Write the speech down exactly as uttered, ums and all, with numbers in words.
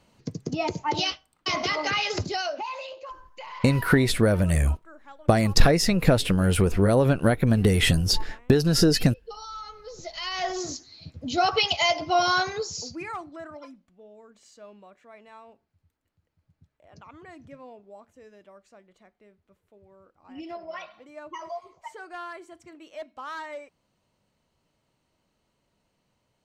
Yes, I yeah, yeah, that guy is dope. Increased revenue. By enticing customers with relevant recommendations, businesses can bombs as dropping egg bombs. We are literally bored so much right now. And I'm gonna give him a walk through the Dark Side Detective before I you know what video. Hello. So guys, that's gonna be it. Bye.